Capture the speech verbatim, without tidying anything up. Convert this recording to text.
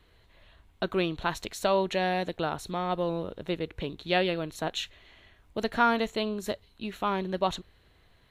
A green plastic soldier, the glass marble, a vivid pink yo-yo and such, were the kind of things that you find in the bottom